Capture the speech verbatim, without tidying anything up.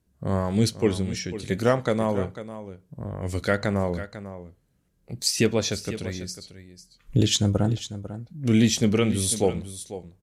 Мы используем мы еще телеграм-каналы, ВК-каналы, все площадки, все которые, площадки есть. которые есть. Личный бренд. Личный бренд, Личный бренд безусловно. безусловно.